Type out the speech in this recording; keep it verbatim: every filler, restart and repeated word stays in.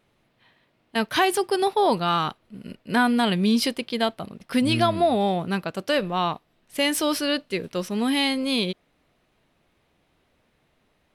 なんか海賊の方がなんなら民主的だったので、国がもうなんか例えば戦争するっていうとその辺に